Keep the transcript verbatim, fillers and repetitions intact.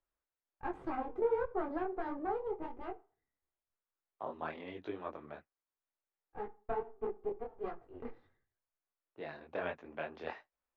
Saydı ya, Hollanda Almanya dedi. Almanya'yı duymadım ben. Ben dedim ya. Yani demedin bence.